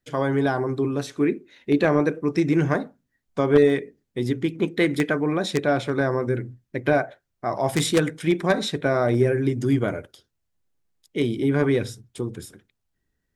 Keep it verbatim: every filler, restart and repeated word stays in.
সবাই মিলে আনন্দ উল্লাস করি। এটা আমাদের প্রতিদিন হয়। তবে এই যে পিকনিক টাইপ যেটা বললা, সেটা আসলে আমাদের একটা অফিসিয়াল ট্রিপ হয়, সেটা ইয়ারলি দুইবার আর কি। এই এইভাবেই আছে, চলতেছে।